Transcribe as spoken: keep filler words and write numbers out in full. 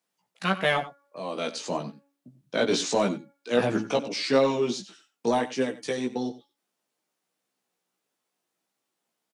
Cocktail. Oh, that's fun. That is fun. After a couple shows, blackjack table.